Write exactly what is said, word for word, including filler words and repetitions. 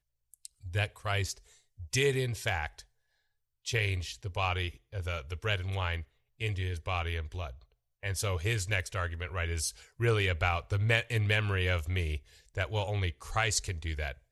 that Christ did in fact change the body, uh, the, the bread and wine into his body and blood. And so his next argument, right, is really about the me- in memory of me, that, well, only Christ can do that.